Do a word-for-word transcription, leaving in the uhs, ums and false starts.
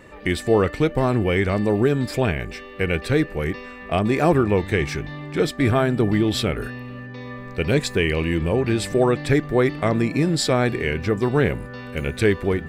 is for a clip-on weight on the rim flange and a tape weight on the outer location, just behind the wheel center. The next A L U mode is for a tape weight on the inside edge of the rim and a tape weight